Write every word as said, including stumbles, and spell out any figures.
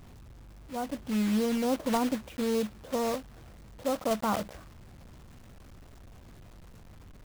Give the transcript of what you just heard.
What do you not want to talk, talk about?